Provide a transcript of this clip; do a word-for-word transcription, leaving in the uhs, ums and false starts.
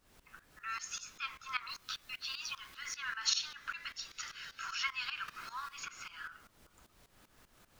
Le système dynamique utilise une deuxième machine plus petite pour générer le courant nécessaire.